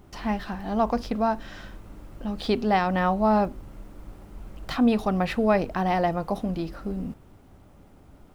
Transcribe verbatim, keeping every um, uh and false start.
ใช่ค่ะแล้วเราก็คิดว่าเราคิดแล้วนะว่าถ้ามีคนมาช่วยอะไรๆมันก็คงดีขึ้น